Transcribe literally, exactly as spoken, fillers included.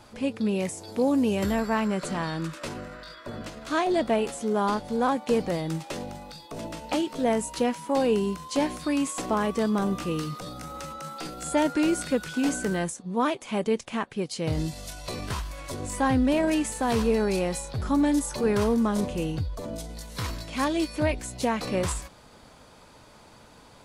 Pygmaeus, Bornean orangutan. Hylobates la, la gibbon. Aitles jeffroyi, Jeffrey's spider monkey. Cebus capucinus, white-headed capuchin. Cimeri sciureus, common squirrel monkey. Calithrix jacus,